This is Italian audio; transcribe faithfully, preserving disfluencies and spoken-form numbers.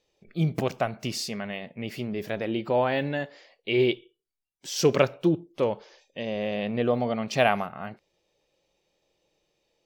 importantissima ne, nei film dei fratelli Coen, e soprattutto eh, nell'Uomo che non c'era, ma anche